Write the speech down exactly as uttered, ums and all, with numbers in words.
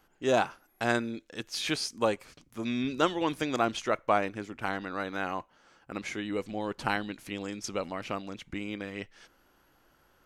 Yeah, and it's just like the number one thing that I'm struck by in his retirement right now, and I'm sure you have more retirement feelings about Marshawn Lynch being a